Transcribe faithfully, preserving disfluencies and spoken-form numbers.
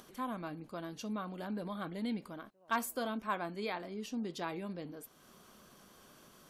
تر عمل میکنن چون معمولا به ما حمله نمیکنن. قصد دارن پرونده علیهشون به جریان بندازن.